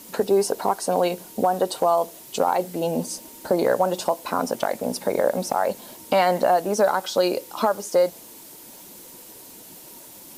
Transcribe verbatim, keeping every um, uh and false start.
produce approximately one to twelve dried beans per year, one to twelve pounds of dried beans per year, I'm sorry. And uh, these are actually harvested